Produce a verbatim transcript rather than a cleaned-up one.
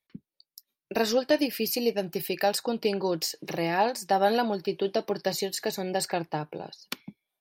Resulta difícil identificar els continguts reals davant la multitud d'aportacions que són descartables.